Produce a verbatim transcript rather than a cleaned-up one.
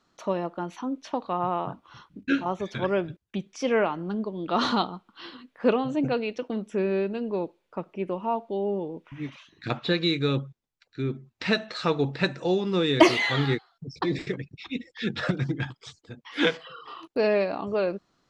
저 약간 상처가 나서 저를 믿지를 않는 건가 그런 생각이 조금 드는 것 같기도 하고. 이게 갑자기 그, 그 펫하고 펫 오너의 그 관계가 생각이 나는 것 같습니다. 네, 안 그래도